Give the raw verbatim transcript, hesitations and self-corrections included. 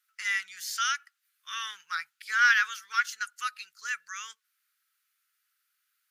And you suck? Oh my god, I was watching the fucking clip, bro.